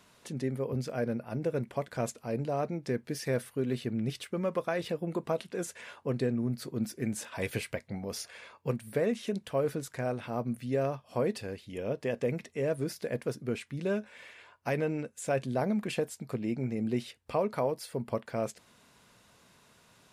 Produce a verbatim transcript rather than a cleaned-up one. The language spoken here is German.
indem wir uns einen anderen Podcast einladen, der bisher fröhlich im Nichtschwimmerbereich herumgepaddelt ist und der nun zu uns ins Haifischbecken muss. Und welchen Teufelskerl haben wir heute hier, der denkt, er wüsste etwas über Spiele? Einen seit langem geschätzten Kollegen, nämlich Paul Kautz vom Podcast